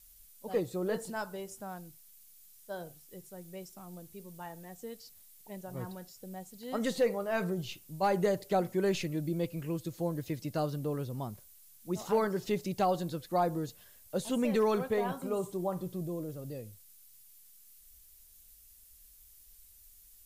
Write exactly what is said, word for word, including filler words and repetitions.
Okay, like, so let's... It's not based on subs. It's like based on when people buy a message. Depends on right. how much the message is. I'm just saying, on average, by that calculation, you'd be making close to four hundred fifty thousand dollars a month. With no, four hundred fifty thousand subscribers, assuming they're all paying close to one to two dollars a day.